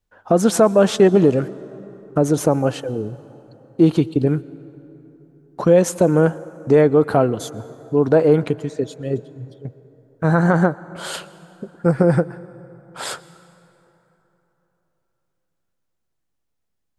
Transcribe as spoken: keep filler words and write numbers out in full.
Hazırsan başlayabilirim. Hazırsan başlayabilirim. İlk ikilim Cuesta mı Diego Carlos mu? Burada en kötüyü seçmeye çalışıyorum.